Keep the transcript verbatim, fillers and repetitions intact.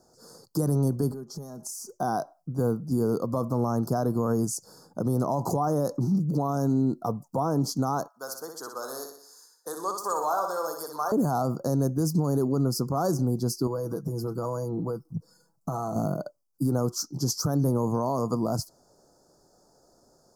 getting a bigger chance at the, the above-the-line categories. I mean, All Quiet won a bunch, not Best Picture, but it, it looked for a while there like it might have, and at this point it wouldn't have surprised me just the way that things were going with, uh, you know, tr- just trending overall over the last